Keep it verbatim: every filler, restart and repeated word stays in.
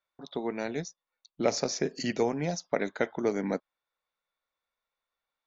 ortogonales las hace idóneas para el cálculo de matrices.